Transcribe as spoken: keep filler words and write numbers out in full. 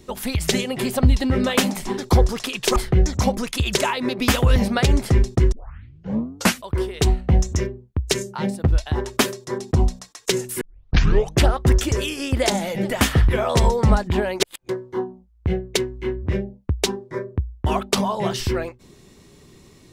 Your face there in case I'm needing remind. Complicated truck, complicated guy, maybe out of his mind. Okay, that's about it. So complicated, girl, hold my drink. Or call a shrink.